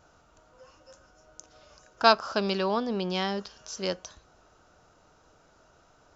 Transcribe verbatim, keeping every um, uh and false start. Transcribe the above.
как хамелеоны меняют цвет